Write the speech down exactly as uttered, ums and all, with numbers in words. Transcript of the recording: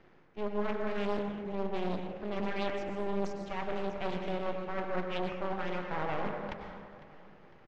The award-winning movie commemorates Moon's Japanese-educated, hard-working co-minor father.